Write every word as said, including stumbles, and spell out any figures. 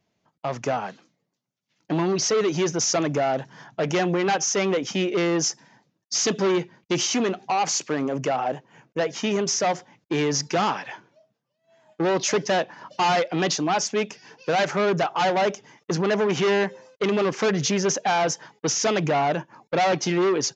of God. And when we say that he is the Son of God, again, we're not saying that he is simply the human offspring of God, that he himself is God. A little trick that I mentioned last week that I've heard that I like is whenever we hear anyone refer to Jesus as the Son of God, what I like to do is